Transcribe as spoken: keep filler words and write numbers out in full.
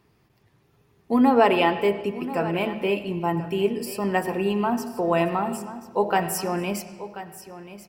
Una variante típicamente infantil son las rimas, poemas o canciones